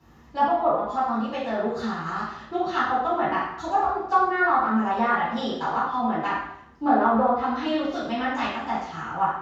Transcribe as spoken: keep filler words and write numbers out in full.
แล้วปรากฏว่าพอตอนที่ไปเจอลูกค้า ลูกค้าเขาก็เหมือนแบบเขาก็ต้องจ้องหน้าเราตามมารยาทอะพี่ แต่ว่าพอเหมือนแบบ เหมือนเราโดนทำให้รู้สึกไม่มั่นใจตั้งแต่เช้าอะ